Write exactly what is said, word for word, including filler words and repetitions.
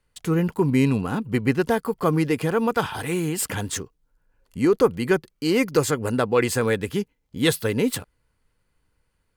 रेस्टुरेन्टको मेनुमा विविधताको कमी देखेर म त हरेस खान्छु। यो त विगत एक दशकभन्दा बढी समयदेखि यस्तै नै छ।